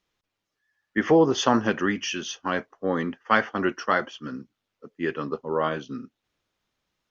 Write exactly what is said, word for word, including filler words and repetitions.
Before the sun had reached its high point, five hundred tribesmen appeared on the horizon.